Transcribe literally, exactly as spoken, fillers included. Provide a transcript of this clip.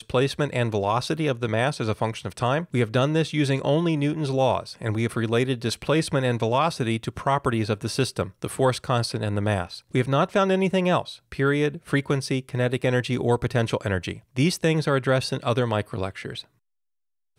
displacement and velocity of the mass as a function of time. We have done this using only Newton's laws, and we have related displacement and velocity to properties of the system, the force constant and the mass. We have not found anything else: period, frequency, kinetic energy, or potential energy. These things are addressed in other microlectures.